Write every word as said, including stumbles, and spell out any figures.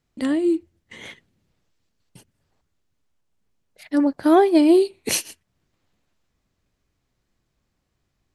Đấy, sao mà khó vậy?